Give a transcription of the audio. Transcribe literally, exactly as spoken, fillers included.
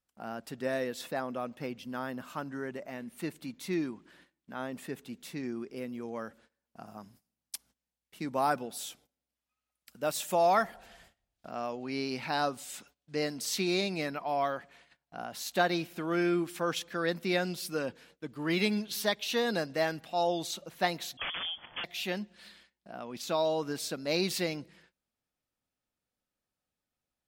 uh, today is found on page nine fifty-two, nine fifty-two in your um, Pew Bibles. Thus far, uh, we have been seeing in our uh, study through First Corinthians the, the greeting section and then Paul's thanks section. Uh, we saw this amazing